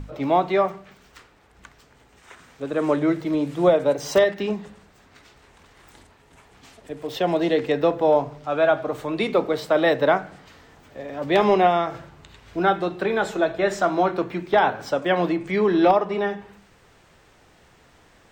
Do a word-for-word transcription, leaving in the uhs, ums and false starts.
Timoteo, vedremo gli ultimi due versetti e possiamo dire che dopo aver approfondito questa lettera eh, abbiamo una, una dottrina sulla Chiesa molto più chiara, sappiamo di più l'ordine